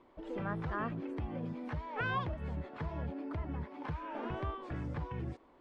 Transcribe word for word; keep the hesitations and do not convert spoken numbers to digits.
しますか？はい。